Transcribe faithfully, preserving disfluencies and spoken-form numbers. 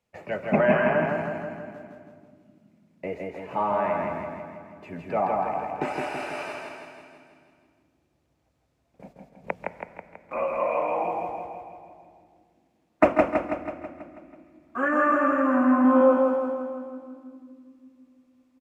Mister Friend, it's time to die.